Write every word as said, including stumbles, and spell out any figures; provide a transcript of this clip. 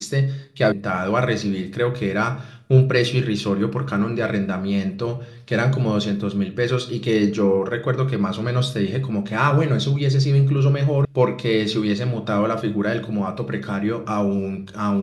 que había a recibir, creo que era un precio irrisorio por canon de arrendamiento, que eran como doscientos mil pesos, y que yo recuerdo que más o menos te dije como que, ah, bueno, eso hubiese sido incluso mejor, porque se hubiese mutado la figura del comodato precario a un, a un